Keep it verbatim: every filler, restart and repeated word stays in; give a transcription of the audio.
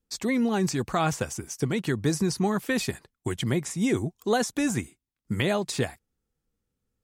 streamlines your processes to make your business more efficient, which makes you less busy. Mail check.